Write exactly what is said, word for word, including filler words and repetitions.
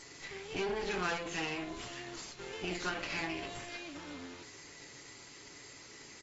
In the divine zones, he's going to carry us.